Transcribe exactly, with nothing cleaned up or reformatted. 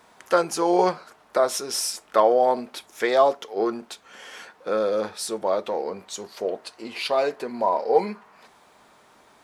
dann so, dass es dauernd fährt und äh, so weiter und so fort. Ich schalte mal um.